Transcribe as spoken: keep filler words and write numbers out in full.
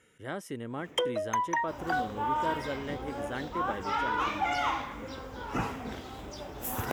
ह्या सिनेमांत ट्रिझाचें पात्र मनोविकार जाल्ले एक जाणटे बायलेचें आशिल्लें.